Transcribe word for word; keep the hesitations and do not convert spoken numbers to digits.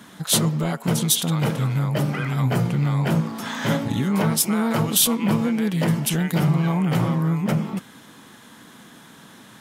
So backwards and stunned, I don't know, don't know, don't know. Even last night I was something of an idiot, drinking alone in my room.